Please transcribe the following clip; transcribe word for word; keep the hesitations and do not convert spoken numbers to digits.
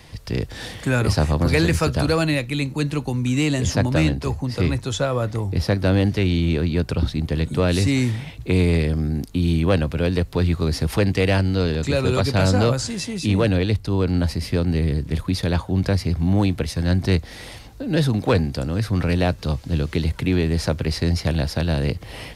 Este, claro, esa porque él le facturaban en aquel encuentro con Videla en su momento, junto sí, a Ernesto Sábato. Exactamente, y, y otros intelectuales. Sí. Eh, y bueno, pero él después dijo que se fue enterando de lo claro, que fue lo pasando. Que pasaba, sí, sí, sí. Y bueno, él estuvo en una sesión de, del juicio a las juntas y es muy impresionante. No es un cuento, no es un relato de lo que él escribe de esa presencia en la sala de,